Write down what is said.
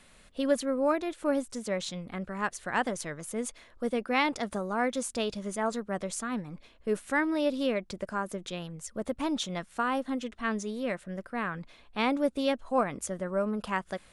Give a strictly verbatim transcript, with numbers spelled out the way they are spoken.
He was rewarded for his desertion, and perhaps for other services, with a grant of the large estate of his elder brother Simon, who firmly adhered to the cause of James, with a pension of five hundred pounds a year from the crown, and with the abhorrence of the Roman Catholic